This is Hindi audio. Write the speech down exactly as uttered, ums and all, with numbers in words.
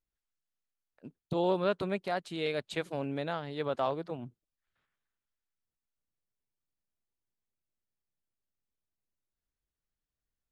तो मतलब तुम्हें क्या चाहिए एक अच्छे फोन में ना, ये बताओगे तुम?